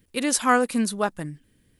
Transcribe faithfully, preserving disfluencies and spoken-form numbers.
It is Harlequin's weapon.